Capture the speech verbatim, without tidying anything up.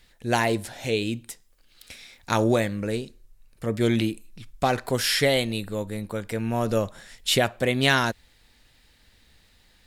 Live Aid a Wembley, proprio lì, il palcoscenico che in qualche modo ci ha premiato.